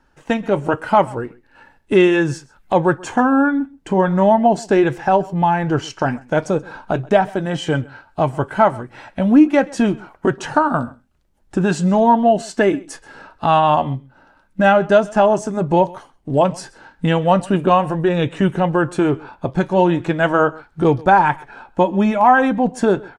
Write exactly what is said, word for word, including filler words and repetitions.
think of recovery is a return to a normal state of health, mind, or strength. That's a, a definition of recovery. And we get to return to this normal state. Um, now, it does tell us in the book, once, you know, once we've gone from being a cucumber to a pickle, you can never go back. But we are able to